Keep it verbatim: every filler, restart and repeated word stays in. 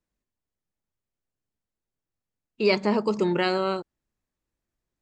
Y ya estás acostumbrado